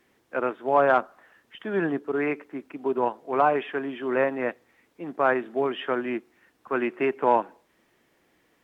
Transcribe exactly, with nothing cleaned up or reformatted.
razvoja, številni projekti, ki bodo olajšali življenje in pa izboljšali kvaliteto